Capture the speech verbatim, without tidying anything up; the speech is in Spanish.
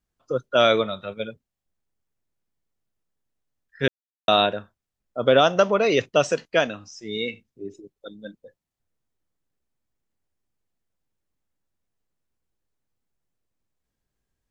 Tú estaba con otra, pero claro. Ah, pero anda por ahí, está cercano. Sí, sí, sí, totalmente.